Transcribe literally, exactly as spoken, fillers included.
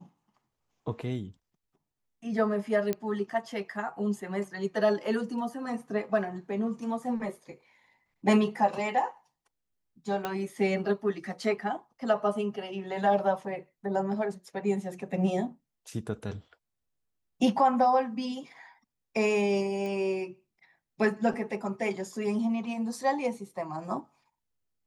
Ok. Y yo me fui a República Checa un semestre, literal, el último semestre, bueno, el penúltimo semestre de mi carrera, yo lo hice en República Checa, que la pasé increíble, la verdad fue de las mejores experiencias que he tenido. Sí, total. Y cuando volví, eh, pues lo que te conté, yo estudié ingeniería industrial y de sistemas, ¿no?